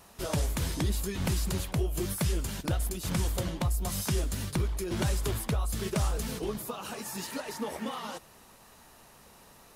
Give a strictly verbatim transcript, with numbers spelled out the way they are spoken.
Ich will dich nicht provozieren, lass mich nur vom Bass massieren. Drücke leicht aufs Gaspedal und verheiz dich gleich nochmal.